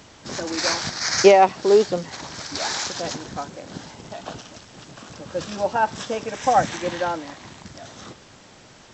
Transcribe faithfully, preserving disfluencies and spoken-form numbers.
so we don't... Yeah, lose them. Yeah, put that in your pocket. Okay. Because you will have to take it apart to get it on there.